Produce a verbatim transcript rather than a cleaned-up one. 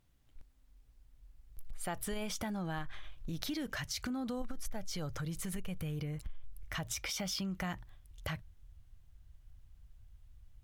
撮影したのは生きる家畜の動物たちを撮り続けている家畜写真家